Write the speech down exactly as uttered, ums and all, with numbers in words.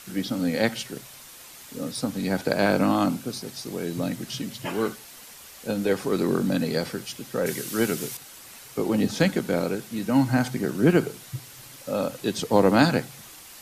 to be something extra. You know, something you have to add on because that's the way language seems to work. And therefore there were many efforts to try to get rid of it. But when you think about it, you don't have to get rid of it. Uh, it's automatic.